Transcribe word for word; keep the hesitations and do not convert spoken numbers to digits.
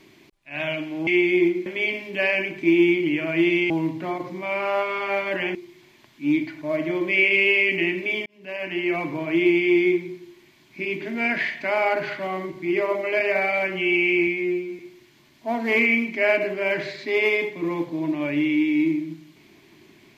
Elmúlt minden kínjai múltak már, itt hagyom én minden javai, hitves társam, fiam, leányi, az én kedves szép rokonai.